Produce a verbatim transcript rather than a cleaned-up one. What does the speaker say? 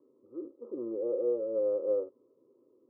Assim, é, é, é,